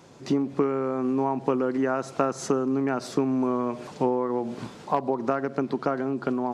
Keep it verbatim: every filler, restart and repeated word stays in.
timp nu am pălăria asta să nu-mi asum o abordare pentru care încă nu am